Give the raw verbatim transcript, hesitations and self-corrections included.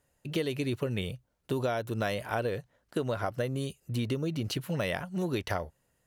गेलेगिरिफोरनि दुगा-दुनाय आरो गोमोहाबनायनि दिदोमै दिन्थिफुंनाया मुगैथाव।